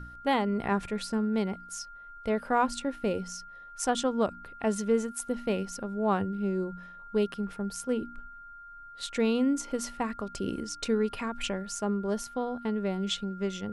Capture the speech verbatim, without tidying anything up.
Then, after some minutes, there crossed her face such a look as visits the face of one who, waking from sleep, strains his faculties to recapture some blissful and vanishing vision.